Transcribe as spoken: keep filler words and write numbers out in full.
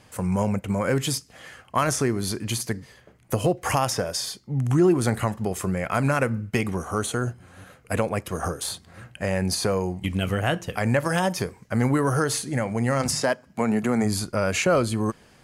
from moment to moment. It was just, honestly, it was just a, the whole process really was uncomfortable for me. I'm not a big rehearser. I don't like to rehearse. And so... You'd never had to. I never had to. I mean, we rehearse, you know, when you're on set, when you're doing these uh, shows, you were